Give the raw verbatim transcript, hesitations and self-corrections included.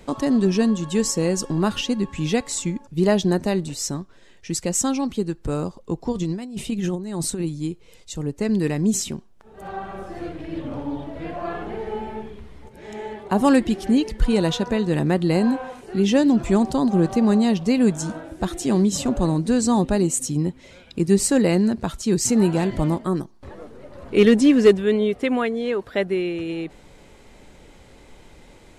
Une centaine de jeunes du diocèse ont marché depuis Jacques-Su, village natal du saint, jusqu'à Saint-Jean-Pied-de-Port au cours d'une magnifique journée ensoleillée sur le thème de la mission. Avant le pique-nique pris à la chapelle de la Madeleine, les jeunes ont pu entendre le témoignage d'Élodie, partie en mission pendant deux ans en Palestine, et de Solène, partie au Sénégal pendant un an. Élodie, vous êtes venue témoigner auprès des